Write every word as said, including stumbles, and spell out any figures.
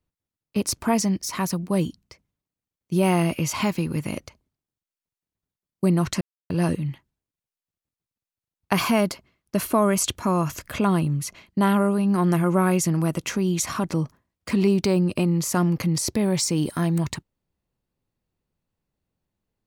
Its presence has a weight. The air is heavy with it. We're not alone. Ahead, the forest path climbs, narrowing on the horizon where the trees huddle, colluding in some conspiracy I'm not a